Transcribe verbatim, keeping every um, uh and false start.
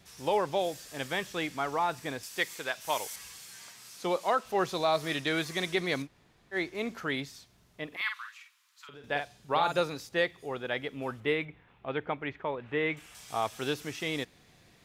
lower volts, and eventually my rod's gonna stick to that puddle. So what arc force allows me to do is it's gonna give me a very increase in amperage so that that rod doesn't stick or that I get more dig. Other companies call it dig. Uh, for this machine, it's